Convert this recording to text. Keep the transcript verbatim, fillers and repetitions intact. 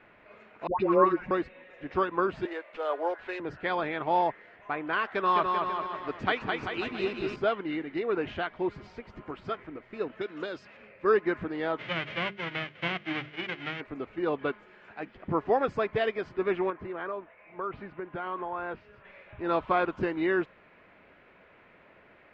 Also, Detroit, Detroit Mercy at uh, world-famous Callahan Hall by knocking off uh, the Titans eighty-eight to seventy in a game where they shot close to sixty percent from the field. Couldn't miss. Very good from the outside. Sophomore Matt Coffey was eight of nine from the field. But a performance like that against a Division One team, I know Mercy's been down the last, you know, five to ten years.